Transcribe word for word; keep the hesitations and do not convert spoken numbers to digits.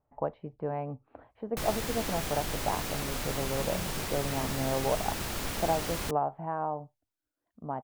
what she's doing. She's like obviously taking her foot off the gas on YouTube a little bit. She's building out Mirror Water. But I just love how much